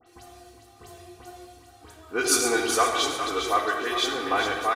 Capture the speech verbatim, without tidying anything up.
This is an introduction to the fabrication and manufacturing